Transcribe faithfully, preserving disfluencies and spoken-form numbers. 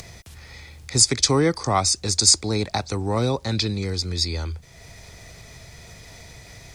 His Victoria Cross is displayed at the Royal Engineers Museum.